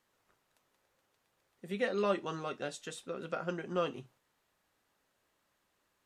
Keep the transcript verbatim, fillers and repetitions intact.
If you get a light one like this, just that was about one hundred and ninety.